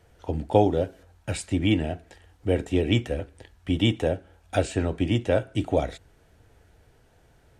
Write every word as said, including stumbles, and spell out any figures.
com coure, estibina, berthierita, pirita, arsenopirita i quars.